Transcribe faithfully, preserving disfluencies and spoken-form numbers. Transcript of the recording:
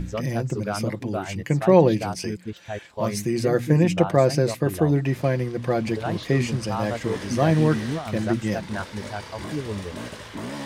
and the Minnesota Pollution Control Agency. Once these are finished, a process for further defining the project locations and actual design work can begin.